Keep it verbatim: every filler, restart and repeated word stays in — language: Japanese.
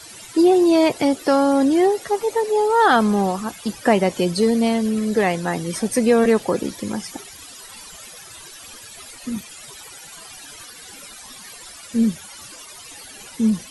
いえいえ、えっと、ニューカレドニアはもう一回だけじゅうねんぐらい前に卒業旅行で行きました。うん。うん。うん。